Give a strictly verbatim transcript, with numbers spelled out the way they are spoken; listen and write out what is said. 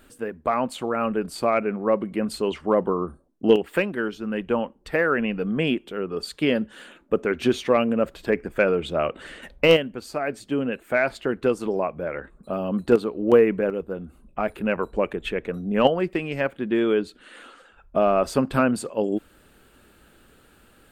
They bounce around inside and rub against those rubber little fingers, and they don't tear any of the meat or the skin, but they're just strong enough to take the feathers out. And besides doing it faster, it does it a lot better. Um, it does it way better than I can ever pluck a chicken. The only thing you have to do is uh, sometimes a